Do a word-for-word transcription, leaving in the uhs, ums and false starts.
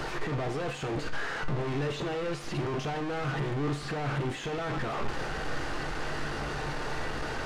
chyba zewsząd, bo i leśna jest, i ruczajna, i górska, i wszelaka.